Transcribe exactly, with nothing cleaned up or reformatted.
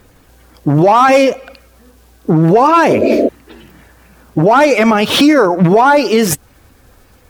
Why? Why? Why am I here? Why is